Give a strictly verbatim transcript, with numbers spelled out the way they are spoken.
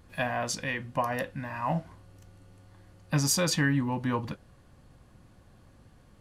as a buy it now. As it says here, you will be able to